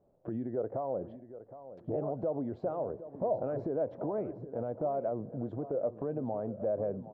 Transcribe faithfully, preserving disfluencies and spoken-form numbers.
for you to go to college, and we'll double your salary. Oh. And I said, that's great. And I thought, I was with a, a friend of mine that had